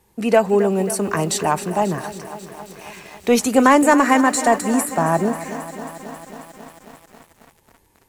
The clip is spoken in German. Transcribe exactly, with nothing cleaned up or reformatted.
Wiederholungen zum Einschlafen bei Nacht. Durch die gemeinsame Heimatstadt Wiesbaden